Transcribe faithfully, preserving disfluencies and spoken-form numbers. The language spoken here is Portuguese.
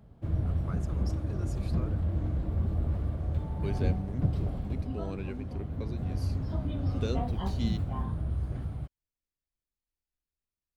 Rapaz, eu não sabia dessa história. Pois é, muito, muito bom Hora de Aventura por causa disso. Tanto que